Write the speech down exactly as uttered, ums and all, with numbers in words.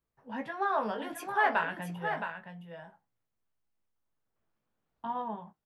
我还真忘了，六七块吧，感觉。哦。